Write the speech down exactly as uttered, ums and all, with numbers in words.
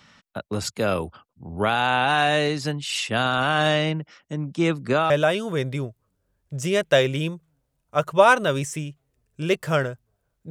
Uh, let's go. Rise and shine and give God. फैलायूं वेंदियूं जीअं तइलीम, अख़बार नवीसी, लिखणु,